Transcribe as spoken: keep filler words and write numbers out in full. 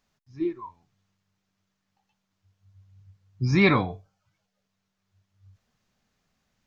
zero, zero.